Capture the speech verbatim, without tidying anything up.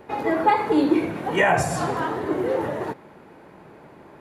Confetti. Yes.